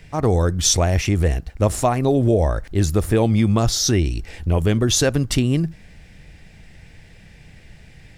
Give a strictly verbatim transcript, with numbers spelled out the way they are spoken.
.org slash event. The Final War is the film you must see. November seventeenth.